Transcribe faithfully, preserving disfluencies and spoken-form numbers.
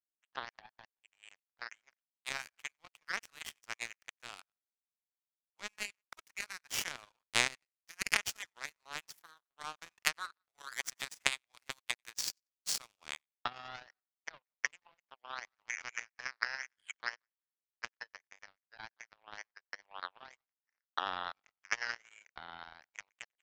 Uh, uh, yeah, and well, congratulations on getting picked up. When they put together the show, and do they actually write lines for Robin ever, or is it just, hey, well, he'll get this some way? Uh, no, they write the lines. They're very script specific. They know exactly the lines that they want to write. Uh, very, uh, you know,